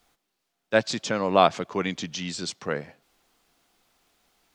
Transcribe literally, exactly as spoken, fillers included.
That's eternal life according to Jesus' prayer.